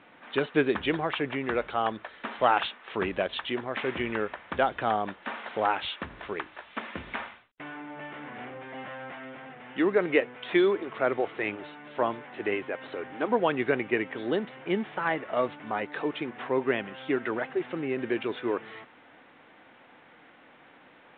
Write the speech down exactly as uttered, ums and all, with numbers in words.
Just visit jimharshawjr.com slash free. That's jimharshawjr.com slash free. You're going to get two incredible things from today's episode. Number one, you're going to get a glimpse inside of my coaching program and hear directly from the individuals who are